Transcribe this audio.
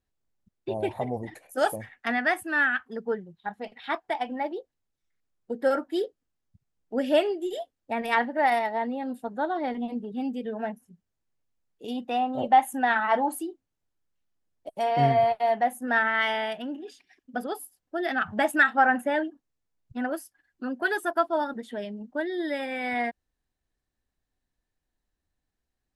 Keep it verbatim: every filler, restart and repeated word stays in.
اه، حمو بيكا بص، صح. انا بسمع لكله حرفيا، حتى اجنبي وتركي وهندي. يعني على فكره اغانيه المفضله هي الهندي، الهندي الرومانسي. ايه تاني؟ اه. بسمع روسي. امم. آه بسمع آه انجليش. بس بص، كل انا بسمع فرنساوي. يعني بص، من كل ثقافه واخده شويه من كل.